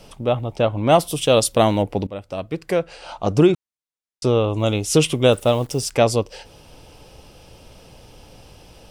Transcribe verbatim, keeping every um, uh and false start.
ако бях на тяхно място, ще да справя много по-добре в тази битка, а други нали, също гледат фермата, се казват